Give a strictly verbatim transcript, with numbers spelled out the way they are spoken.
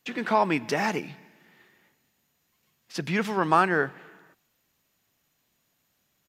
You can call me Daddy. It's a beautiful reminder